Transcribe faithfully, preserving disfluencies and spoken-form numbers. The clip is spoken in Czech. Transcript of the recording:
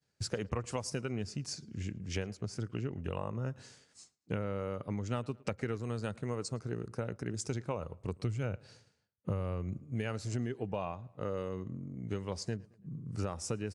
i proč vlastně ten měsíc žen jsme si řekli, že uděláme. A možná to taky rezonuje s nějakýma věcmi, které, které vy jste říkala, jo. Protože my, já myslím, že my oba vlastně v zásadě